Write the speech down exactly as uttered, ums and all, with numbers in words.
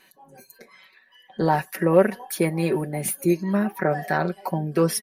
La flor tiene un estigma frontal con dos